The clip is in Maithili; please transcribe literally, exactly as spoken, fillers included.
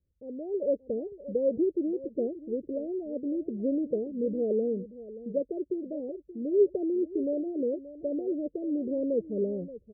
अमोल एकटा बौद्धिक रूप सँ विकलांग आदमीक भूमिका निभौलनि, जकर किरदार मूल तमिल सिनेमा में कमल हसन निभौने छलाह।